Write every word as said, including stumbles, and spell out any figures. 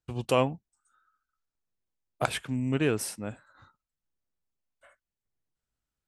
botão, acho que me mereço, né?